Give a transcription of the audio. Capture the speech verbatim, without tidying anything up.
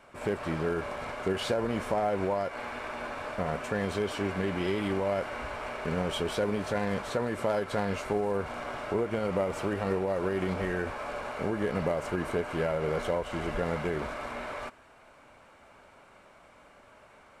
fifty. They're they're seventy-five watt uh, transistors, maybe eighty watt. You know, so seventy times seventy-five times four. We're looking at about a three hundred watt rating here, and we're getting about three fifty out of it. That's all she's going to do.